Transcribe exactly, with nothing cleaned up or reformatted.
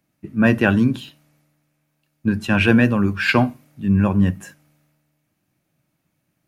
Maeterlinck ne tient jamais dans le champ d'une lorgnette.